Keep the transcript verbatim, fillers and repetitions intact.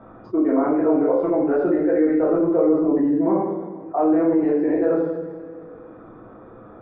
Studiano anche da un grosso complesso di inferiorità dovuto allo snobismo, alle umiliazioni della